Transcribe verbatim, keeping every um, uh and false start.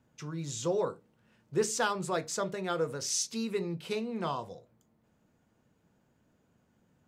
resort. This sounds like something out of a Stephen King novel.